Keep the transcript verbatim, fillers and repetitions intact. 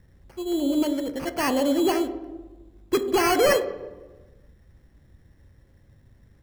พรุ่งนี้มันวันหยุดราชการแล้วหรือยังหยุดยาวด้วย